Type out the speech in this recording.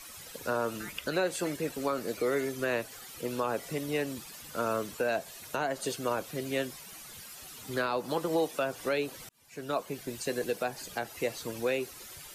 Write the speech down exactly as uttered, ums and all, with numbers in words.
Um, I know some people won't agree with me in my opinion, um, but that is just my opinion. Now, Modern Warfare three should not be considered the best F P S on Wii.